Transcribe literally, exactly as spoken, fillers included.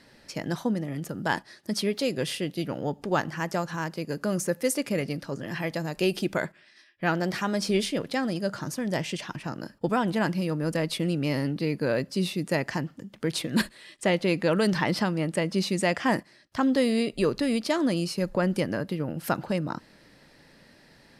钱，那后面的人怎么办？那其实这个是这种我不管他叫他这个更 sophisticated 这种投资人还是叫他 gatekeeper， 然后呢他们其实是有这样的一个 concern 在市场上的。我不知道你这两天有没有在群里面这个继续在看，不是群了，在这个论坛上面再继续在看他们对于有对于这样的一些观点的这种反馈吗？